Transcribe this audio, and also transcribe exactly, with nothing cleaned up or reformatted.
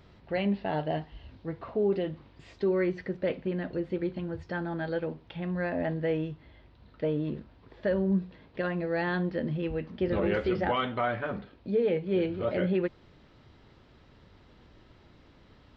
grandfather recorded stories, because back then it was everything was done on a little camera and the the film going around, and he would get it all set up. So you had to wind by hand? Yeah, yeah, okay. And he would